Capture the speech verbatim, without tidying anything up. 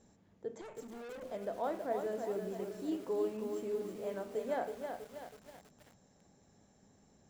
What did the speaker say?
The tax bill and the oil prices will be the key going till the end of the year.